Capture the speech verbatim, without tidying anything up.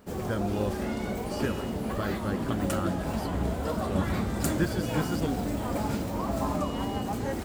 them look silly by, by coming on this. So this is this is a